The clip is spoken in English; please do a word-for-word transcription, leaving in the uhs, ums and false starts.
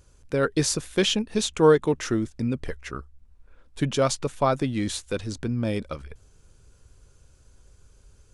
There is sufficient historical truth in the picture to justify the use that has been made of it.